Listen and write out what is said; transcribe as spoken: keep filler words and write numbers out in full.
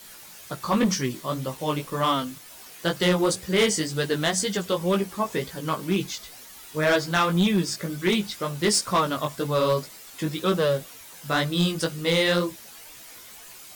a commentary on the Holy Quran, that there was places where the message of the Holy Prophet had not reached, whereas now news can reach from this corner of the world to the other by means of mail,